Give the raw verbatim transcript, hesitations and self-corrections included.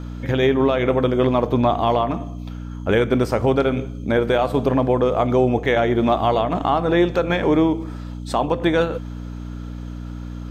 മേഖലയിലുള്ള ഇടപെടലുകൾ നടത്തുന്ന ആളാണ്. അദ്ദേഹത്തിൻ്റെ സഹോദരൻ നേരത്തെ ആസൂത്രണ ബോർഡ് അംഗവുമൊക്കെ ആയിരുന്ന ആളാണ്. ആ നിലയിൽ തന്നെ ഒരു സാമ്പത്തിക